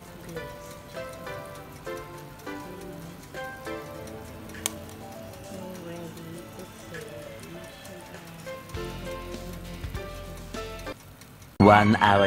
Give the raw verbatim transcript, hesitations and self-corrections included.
One hour